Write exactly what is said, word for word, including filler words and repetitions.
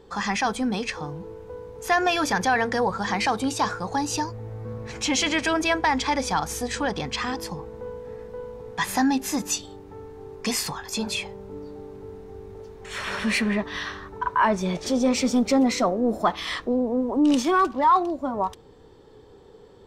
和韩少君没成，三妹又想叫人给我和韩少君下合欢香，只是这中间办差的小厮出了点差错，把三妹自己给锁了进去。不是不是，二姐，这件事情真的是有误会，我我你千万不要误会我。